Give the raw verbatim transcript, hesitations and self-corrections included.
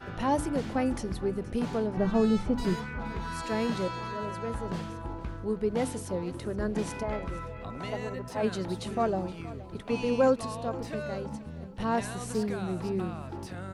Passing acquaintance with the people of the holy city, strangers as well as residents, will be necessary to an understanding of some of the pages which follow. It will be well to stop at the gate and pass the scene in review.